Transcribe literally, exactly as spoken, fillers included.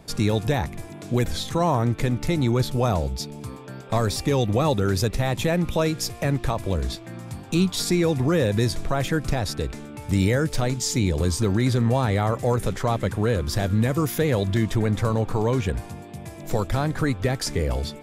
steel deck with strong continuous welds. Our skilled welders attach end plates and couplers. Each sealed rib is pressure tested. The airtight seal is the reason why our orthotropic ribs have never failed due to internal corrosion. For concrete deck scales,